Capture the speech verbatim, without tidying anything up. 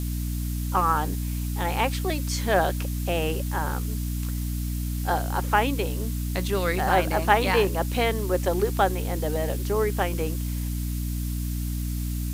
on, and I actually took a um, a, a finding, a jewelry a, finding, a finding, yeah. a pin with a loop on the end of it, a jewelry finding.